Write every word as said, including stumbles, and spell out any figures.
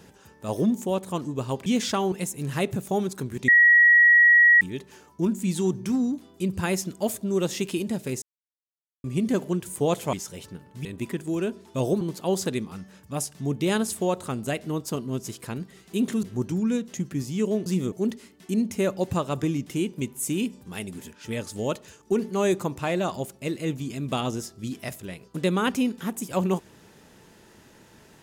warum Fortran überhaupt. Wir schauen es in High Performance Computing spielt und wieso du in Python oft nur das schicke Interface im Hintergrund Fortran rechnen, wie entwickelt wurde. Warum uns außerdem an, was modernes Fortran seit neunzehnhundertneunzig kann, inklusive Module, Typisierung und Interoperabilität mit C, meine Güte, schweres Wort, und neue Compiler auf L L V M-Basis wie F lang. Und der Martin hat sich auch noch